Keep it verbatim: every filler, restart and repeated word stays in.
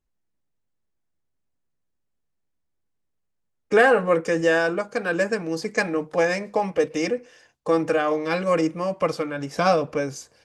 Claro, porque ya los canales de música no pueden competir contra un algoritmo personalizado, pues